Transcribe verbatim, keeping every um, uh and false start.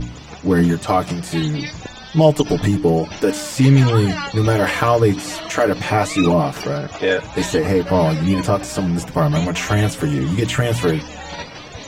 where you're talking to multiple people that seemingly, no matter how they try to pass you off, right? Yeah. They say, hey, Paul, you need to talk to someone in this department. I'm going to transfer you. You get transferred.